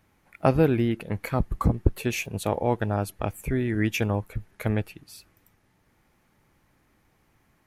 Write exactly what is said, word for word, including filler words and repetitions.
Other league and cup competitions are organised by three regional com- committees.